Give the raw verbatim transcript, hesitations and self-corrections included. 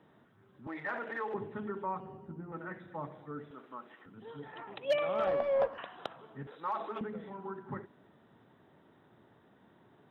We have a deal with Tinderbox to do an Xbox version of Munchkin. It's, it's, it's not moving forward quickly.